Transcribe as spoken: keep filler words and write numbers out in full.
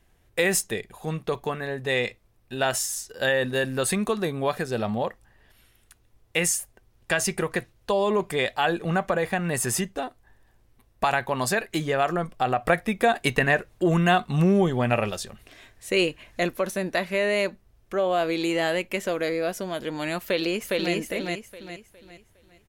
Este, junto con el de, las, eh, de los cinco lenguajes del amor, es casi creo que todo lo que una pareja necesita para conocer y llevarlo a la práctica y tener una muy buena relación. Sí, el porcentaje de probabilidad de que sobreviva su matrimonio feliz, feliz, feliz, feliz, feliz, feliz, feliz.